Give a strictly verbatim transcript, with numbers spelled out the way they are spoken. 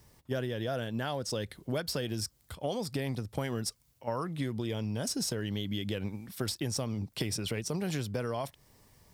yada, yada, yada. And now it's like website is almost getting to the point where it's arguably unnecessary, maybe again, for in some cases, right? Sometimes you're just better off